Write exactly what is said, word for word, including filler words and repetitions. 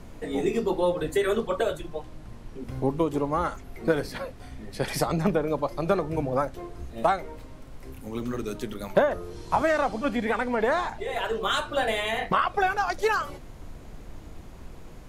எதுக்கு இப்ப கோவப்படு? சரி வந்து பொட்டை வச்சிருப்போம். பொட்டு வச்சிருமா? சரி சரி சந்தனம் தருங்கப்பா. சந்தன குங்குமம் தான் தாங்க. உங்களுக்கு முன்னாடி வச்சிட்டு இருக்கான். ஏய் அவன் யாரா பொட்டு வச்சிட்டு இருக்க? கணக்கு மாடியா? ஏய் அது மாப்பிளனே. மாப்பிள ஏன்டா வைக்கிறான்?